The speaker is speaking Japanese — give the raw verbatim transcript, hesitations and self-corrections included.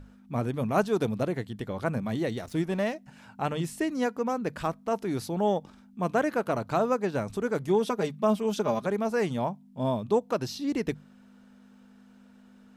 まあでもラジオでも誰か聞いてるか分かんない。まあいいやいや。それでね、あのせんにひゃくまんで買ったというその、まあ誰かから買うわけじゃん。それが業者か一般消費者か分かりませんよ。うん、どっかで仕入れて